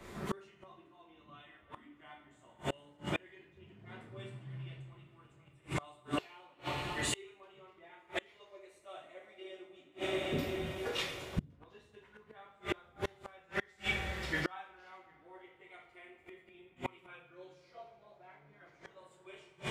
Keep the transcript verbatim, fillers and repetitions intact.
First, you'd probably call me a liar, or you'd crap yourself. Well, better get a change of pants, boys. You're gonna get twenty-four to twenty-six miles per gallon. You're saving money on gas, and you look like a stud every day of the week. Now, this is the crew cab for you on both sides of your seat. You're driving around, you're bored, you pick up ten, fifteen, twenty-five girls, shove them all back there. I'm sure they'll squish.